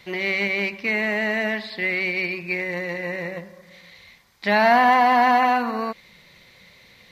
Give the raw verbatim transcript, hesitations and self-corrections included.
Lekeshige Tao